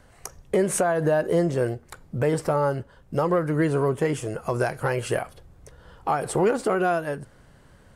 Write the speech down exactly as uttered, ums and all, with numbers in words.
inside that engine based on number of degrees of rotation of that crankshaft. All right, so we're going to start out at